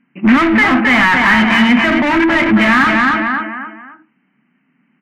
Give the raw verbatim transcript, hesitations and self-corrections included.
No sé, o sea, en ese punto ya